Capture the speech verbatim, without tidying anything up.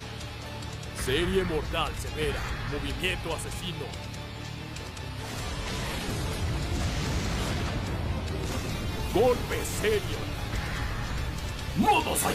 Serie mortal severa. Movimiento asesino. Golpe serio. Modo